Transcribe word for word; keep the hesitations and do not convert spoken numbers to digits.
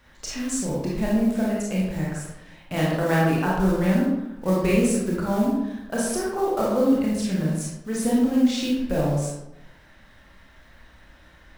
Tassel, depending from its apex, and around the upper rim or base of the cone, a circle of little instruments resembling sheep bells.